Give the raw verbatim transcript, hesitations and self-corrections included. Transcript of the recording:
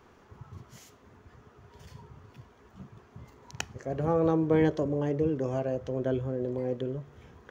Kaduhang number na to mga idol, duha ra itong dalhon ni mga idol.